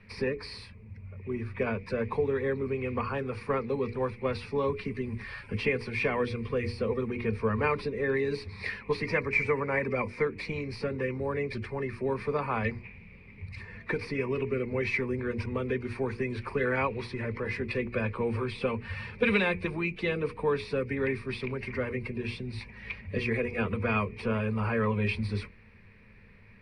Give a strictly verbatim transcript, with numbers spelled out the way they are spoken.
six. We've got uh, colder air moving in behind the front low with northwest flow, keeping a chance of showers in place uh, over the weekend for our mountain areas. We'll see temperatures overnight about thirteen Sunday morning to twenty-four for the high. Could see a little bit of moisture linger into Monday before things clear out. We'll see high pressure take back over. So a bit of an active weekend. Of course, uh, be ready for some winter driving conditions as you're heading out and about uh, in the higher elevations this week.